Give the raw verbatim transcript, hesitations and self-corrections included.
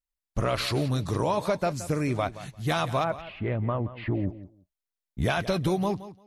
Про шум и грохот от взрыва я вообще молчу. Я-то думал,